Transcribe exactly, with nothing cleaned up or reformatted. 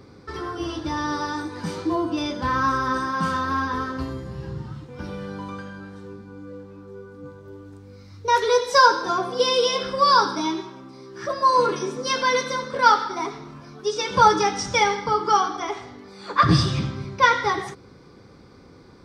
Mówię wam. Nagle co to? Wieje chłodem. Chmury, z nieba lecą krople. Dzisiaj podziać tę pogodę. A psich, katar